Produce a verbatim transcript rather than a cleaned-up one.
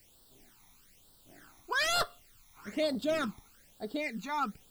I can't jump! I can't jump!